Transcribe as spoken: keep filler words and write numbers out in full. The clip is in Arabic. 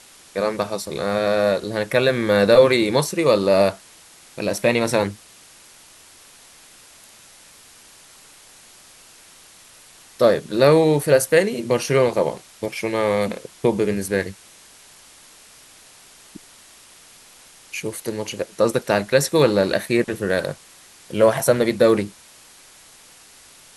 الكلام ده حصل. آه، اللي هنتكلم دوري مصري ولا ولا اسباني مثلا؟ طيب لو في الاسباني برشلونة، طبعا برشلونة توب بالنسبة لي. شفت الماتش ده؟ انت قصدك بتاع الكلاسيكو ولا الاخير في اللي هو حسمنا بيه الدوري؟